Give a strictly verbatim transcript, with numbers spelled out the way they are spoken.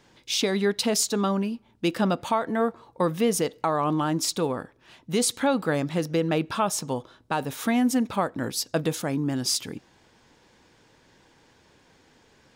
Share your testimony, become a partner, or visit our online store. This program has been made possible by the friends and partners of Dufresne Ministry.